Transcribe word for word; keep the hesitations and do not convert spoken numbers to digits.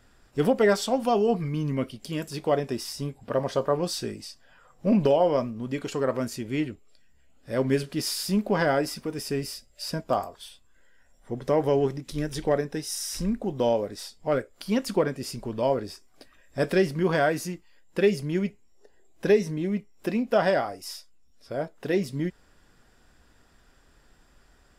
Eu vou pegar só o valor mínimo aqui, quinhentos e quarenta e cinco, para mostrar para vocês. Um dólar, no dia que eu estou gravando esse vídeo, é o mesmo que cinco reais e cinquenta e seis centavos. Vou botar o valor de quinhentos e quarenta e cinco dólares. Olha, quinhentos e quarenta e cinco dólares é três mil reais e três mil e trinta reais, certo? três mil